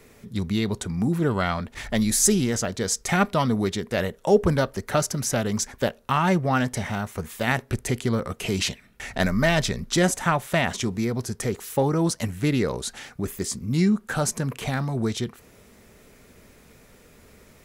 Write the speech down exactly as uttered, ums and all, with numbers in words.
You'll be able to move it around, and you see as I just tapped on the widget that it opened up the custom settings that I wanted to have for that particular occasion. And imagine just how fast you'll be able to take photos and videos with this new custom camera widget.